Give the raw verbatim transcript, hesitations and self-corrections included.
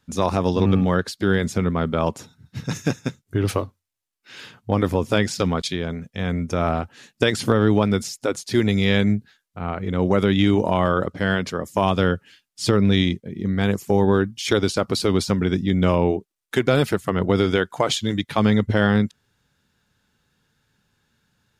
So I'll have a little mm. bit more experience under my belt. Beautiful. Wonderful. Thanks so much, Ian. And uh, thanks for everyone that's that's tuning in. Uh, you know, whether you are a parent or a father, certainly you meant it forward. Share this episode with somebody that you know could benefit from it, whether they're questioning becoming a parent,